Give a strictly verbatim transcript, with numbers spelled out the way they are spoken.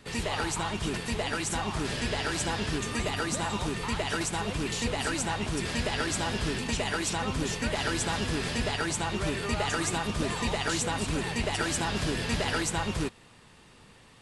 The battery's not included. The battery's not included. The battery's not included. The battery's not included. The battery's not included. The battery's not included. The battery's not included. The battery's not included. The battery's not included. The battery's not included. The battery's not included. The battery's not included. The battery's not included. The battery's not included.